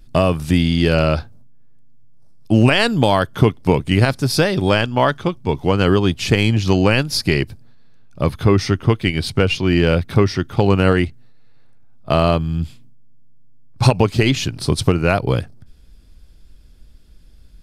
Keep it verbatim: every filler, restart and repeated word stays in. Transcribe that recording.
of the uh, landmark cookbook. You have to say landmark cookbook, one that really changed the landscape of kosher cooking, especially uh, kosher culinary um, publications. Let's put it that way.